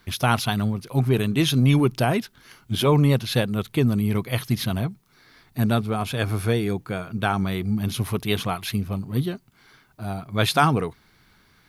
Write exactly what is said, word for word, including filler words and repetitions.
in staat zijn om het ook weer in deze nieuwe tijd zo neer te zetten dat kinderen hier ook echt iets aan hebben. En dat we als R V V ook uh, daarmee mensen voor het eerst laten zien van, weet je, uh, wij staan er ook.